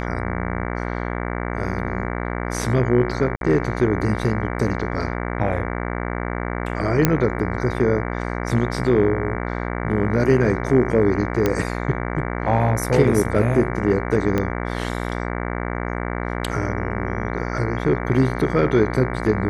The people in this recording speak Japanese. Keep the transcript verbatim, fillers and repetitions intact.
あのスマホを使って例えば電車に乗ったりとか、はい、ああいうのだって昔はその都度もう慣れない効果を入れてあ剣を買ってってやったけど、あのあれでしょ、クレジットカードでタッチで乗